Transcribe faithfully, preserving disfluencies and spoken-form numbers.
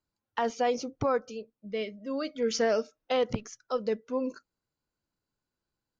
a sign supporting the do-it-yourself ethics of the punk